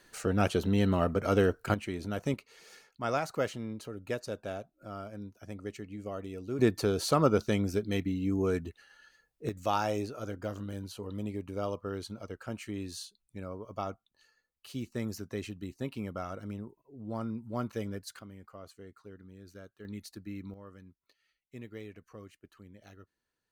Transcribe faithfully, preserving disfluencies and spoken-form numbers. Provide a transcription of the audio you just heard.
for not just Myanmar, but other countries. And I think my last question sort of gets at that. Uh, and I think, Richard, you've already alluded to some of the things that maybe you would advise other governments or mini-grid developers in other countries, you know, about key things that they should be thinking about. I mean, one one thing that's coming across very clear to me is that there needs to be more of an integrated approach between the agriculture